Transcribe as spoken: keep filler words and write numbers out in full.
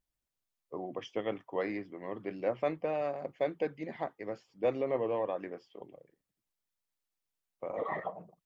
وبشتغل كويس بما يرضي الله. فانت فانت اديني حقي بس، ده اللي انا بدور عليه بس والله. ف...